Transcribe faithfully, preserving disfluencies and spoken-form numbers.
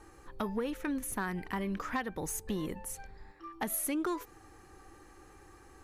away from the sun at incredible speeds. A single